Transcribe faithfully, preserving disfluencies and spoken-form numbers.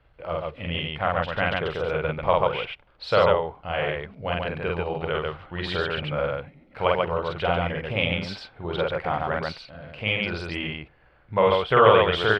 of any conference transcripts that had been published. So I went and did a little bit of research in the collected works of John Maynard Keynes, who was at the conference. Uh, Keynes is the most thoroughly researched